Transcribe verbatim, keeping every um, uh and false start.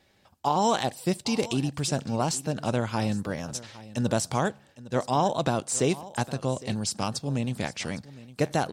All at fifty to eighty percent less than other high-end brands. And the best part? They're all about safe, ethical, and responsible manufacturing. Get that